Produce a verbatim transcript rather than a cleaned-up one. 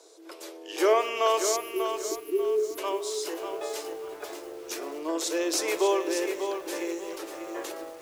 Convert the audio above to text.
Yo no, yo no, no, no sé, yo no sé si volver, volver.